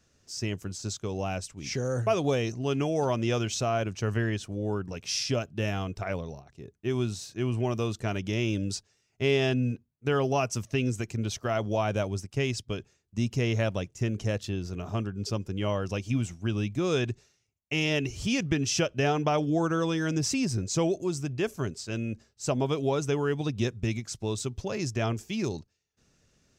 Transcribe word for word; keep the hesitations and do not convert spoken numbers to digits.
San Francisco last week. Sure. By the way, Lenore on the other side of Charvarius Ward like shut down Tyler Lockett. It was it was one of those kind of games, and there are lots of things that can describe why that was the case, but D K had like ten catches and one hundred and something yards. Like, he was really good, and he had been shut down by Ward earlier in the season. So what was the difference? And some of it was they were able to get big explosive plays downfield.